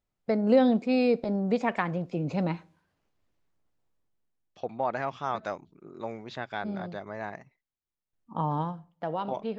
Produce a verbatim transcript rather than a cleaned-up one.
เป็นเรื่องที่เป็นวิชาการจริงๆใช่ไหมผมบอกได้คร่าวๆแต่ลงวิชาการอาจจะอืมไม่ได้อ๋อแต่ว่าเพราะพี่